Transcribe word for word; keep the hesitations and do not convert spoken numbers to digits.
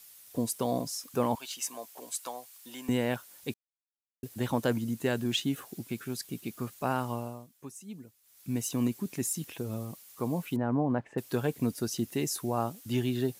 constance, dans l'enrichissement constant, linéaire, et des rentabilités à deux chiffres ou quelque chose qui est quelque part euh, possible. Mais si on écoute les cycles, euh, comment finalement on accepterait que notre société soit dirigée